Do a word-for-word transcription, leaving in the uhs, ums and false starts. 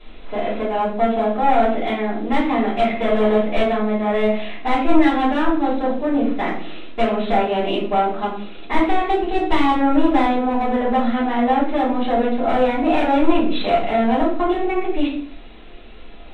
پاسارگاد نه تنها اختلالات ادامه داره بلکه نهادها هم پاسخگو نیستن به مشتریان این بانک ها. از طرف دیگه برنامه‌ای برای مقابله با حملات مشابه تو آینده ارائه نمیشه. ولی میخوام ببینم که پیش